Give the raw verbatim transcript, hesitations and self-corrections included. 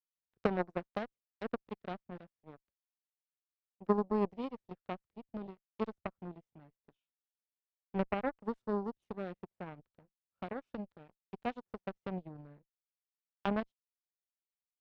кто мог застать этот прекрасный рассвет. Голубые двери слегка скрипнули и распахнулись настежь. На порог вышла улыбчивая официантка, хорошенькая и, кажется, совсем юная. Она